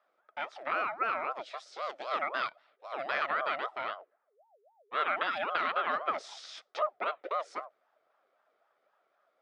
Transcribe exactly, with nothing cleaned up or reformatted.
It's very rare that you see the internet. You're not on anything. I don't know, you're not on this stupid piece of